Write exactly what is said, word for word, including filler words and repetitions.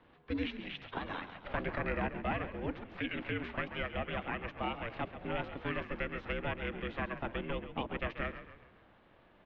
bin ich nicht. Ah, nein. Ich fand die Kandidaten beide gut. Im Film sprechen die ja, glaube ich, auch eine Sprache. Ich habe nur das Gefühl, dass der Dennis Rebert eben durch seine Verbindung auch mit der Stärke